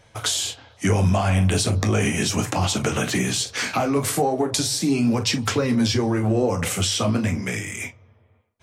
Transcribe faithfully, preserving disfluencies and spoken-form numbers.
Your mind is ablaze with possibilities. I look forward to seeing what you claim as your reward for summoning me.